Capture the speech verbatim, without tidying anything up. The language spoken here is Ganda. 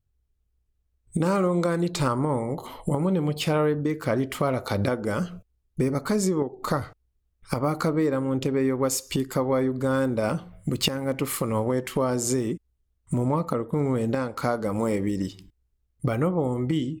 Nnaalongo Anita Among wamu ne mukyala Rebecca Alitwala Kadaga be bakazi bokka abaakabeera mu ntebe y'obwa sipiika bwa Uganda bukyanga tufuna obwetwaze mu mwaka lukumi mu lwenda nkaaga mu ebiri. Bano bombi